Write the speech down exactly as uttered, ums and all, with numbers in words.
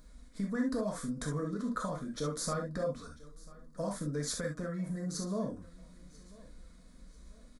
He went often to her little cottage outside Dublin. Often they spent their evenings alone.